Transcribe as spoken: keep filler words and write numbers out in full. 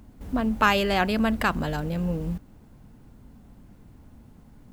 มันไปแล้วเนี่ยมันกลับมาแล้วเนี่ยมึง